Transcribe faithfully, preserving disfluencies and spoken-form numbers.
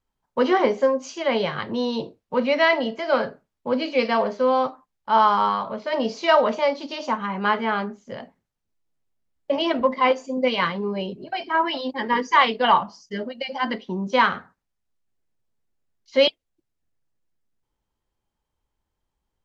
我就很生气了呀。你，我觉得你这种，我就觉得我说，呃，我说你需要我现在去接小孩吗？这样子肯定很不开心的呀，因为因为他会影响到下一个老师，会对他的评价。所以。